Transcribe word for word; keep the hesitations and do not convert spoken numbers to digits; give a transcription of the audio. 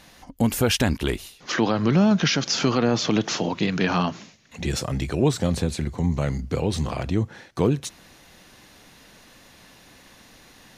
und verständlich. Florian Müller, Geschäftsführer der Solidfor GmbH. Und hier ist Andi Groß, ganz herzlich willkommen beim Börsenradio. Gold